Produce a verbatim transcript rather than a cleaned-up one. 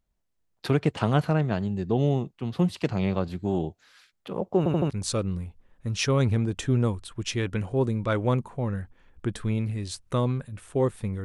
저렇게 당할 사람이 아닌데 너무 좀 손쉽게 당해가지고 조금 And suddenly, and showing him the two notes which he had been holding by one corner between his thumb and forefinger